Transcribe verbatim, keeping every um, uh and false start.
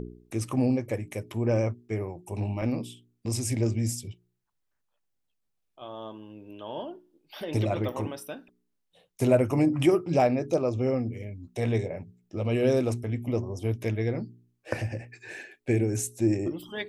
que es como una caricatura, pero con humanos. No sé si la has visto. Um, no. ¿En Te qué la plataforma reco- está? Te la recomiendo. Yo, la neta, las veo en, en Telegram. La mayoría de las películas las veo en Telegram. Pero No este, sabía